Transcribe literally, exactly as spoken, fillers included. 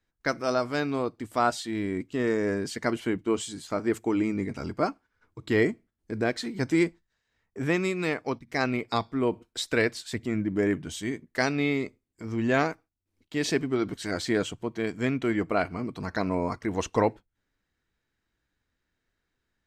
καταλαβαίνω τη φάση και σε κάποιες περιπτώσεις θα διευκολύνει και τα λοιπά. Οκ, okay, εντάξει, γιατί δεν είναι ότι κάνει απλό stretch σε εκείνη την περίπτωση. Κάνει δουλειά και σε επίπεδο επεξεργασίας, οπότε δεν είναι το ίδιο πράγμα με το να κάνω ακριβώς crop.